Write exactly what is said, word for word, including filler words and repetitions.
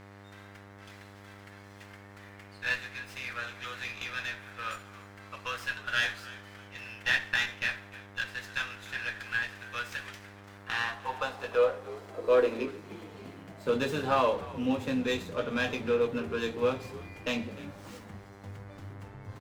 So as you can see, while closing, even if uh, a person arrives in that time gap, the system still recognizes the person and opens the door accordingly. So this is how motion based automatic door opener project works. Thank you.